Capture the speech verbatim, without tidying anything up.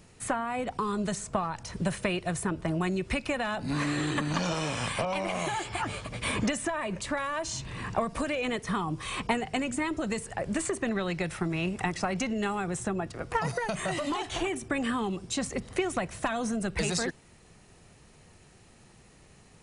Decide on the spot the fate of something. When you pick it up, decide trash or put it in its home. And an example of this, this has been really good for me, actually. I didn't know I was so much of a pack rat, but my kids bring home just, it feels like thousands of papers.